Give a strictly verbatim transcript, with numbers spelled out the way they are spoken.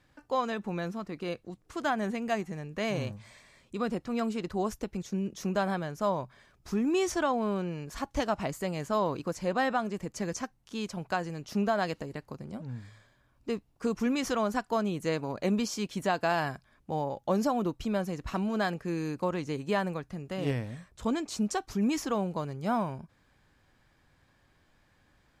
사건을 보면서 되게 우프다는 생각이 드는데 음. 이번 대통령실이 도어 스태핑 중, 중단하면서 불미스러운 사태가 발생해서 이거 재발 방지 대책을 찾기 전까지는 중단하겠다 이랬거든요. 음. 근데 그 불미스러운 사건이 이제 뭐 엠비씨 기자가 뭐 언성을 높이면서 이제 반문한 그거를 이제 얘기하는 걸 텐데 예. 저는 진짜 불미스러운 거는요.